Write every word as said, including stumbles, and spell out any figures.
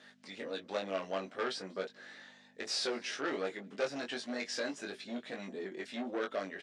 you can't really blame it on one person, but it's so true. Like, doesn't it just make sense that if you can, if you work on your